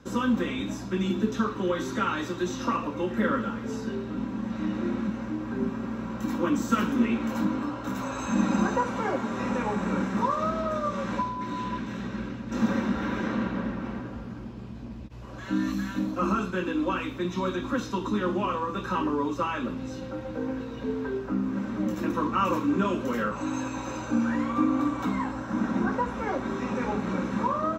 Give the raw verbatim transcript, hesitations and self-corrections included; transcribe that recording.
Sunbathes beneath the turquoise skies of this tropical paradise. When suddenly... What the fuck? A husband and wife enjoy the crystal clear water of the Comoros Islands. And from out of nowhere...